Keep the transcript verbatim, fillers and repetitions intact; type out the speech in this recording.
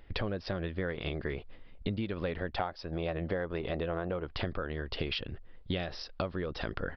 Her tone had sounded very angry. Indeed, of late her talks with me had invariably ended on a note of temper and irritation. Yes, of real temper.